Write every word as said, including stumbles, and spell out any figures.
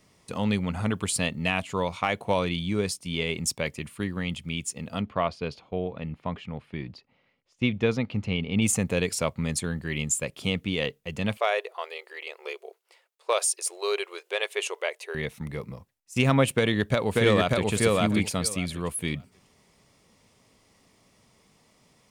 to only one hundred percent natural, high-quality U S D A-inspected free-range meats and unprocessed whole and functional foods. Steve doesn't contain any synthetic supplements or ingredients that can't be identified on the ingredient label. Plus, it's loaded with beneficial bacteria from goat milk. See how much better your pet will feel after just a few weeks on Steve's Real Food.